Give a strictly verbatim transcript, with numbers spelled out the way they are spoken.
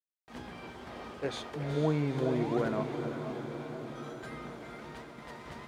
Es muy, muy bueno.